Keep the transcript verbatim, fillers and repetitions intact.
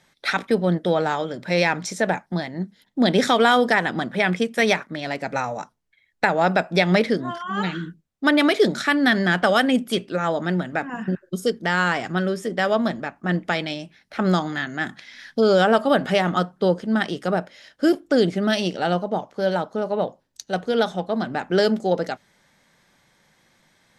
ทับอยู่บนตัวเราหรือพยายามที่จะแบบเหมือนเหมือนที่เขาเล่ากันอ่ะเหมือนพยายามที่จะอยากมีอะไรกับเราอ่ะแต่ว่าแบบยังไม่ถึงอ๋ขั้นนั้นอมันยังไม่ถึงขั้นนั้นนะแต่ว่าในจิตเราอ่ะมันเหมือนแบบมันค่ะรู้สึกได้อ่ะมันรู้สึกได้ว่าเหมือนแบบมันไปในทำนองนั้นอ่ะเออแล้วเราก็เหมือนพยายามเอาตัวขึ้นมาอีกก็แบบฮึบตื่นขึ้นมาอีกแล้วเราก็บอกเพื่อนเราเพื่อนเราก็บอกแล้วเพื่อนเราเขาก็เหมือนแบบเริ่มกลัวไปกับ